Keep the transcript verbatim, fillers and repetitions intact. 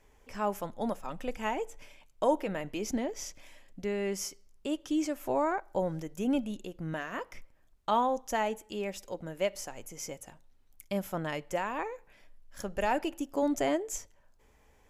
Ik hou van onafhankelijkheid, ook in mijn business. Dus ik kies ervoor om de dingen die ik maak altijd eerst op mijn website te zetten. En vanuit daar gebruik ik die content